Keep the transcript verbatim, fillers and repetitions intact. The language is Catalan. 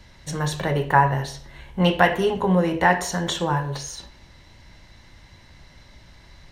predicades, ni patir incomoditats sensuals.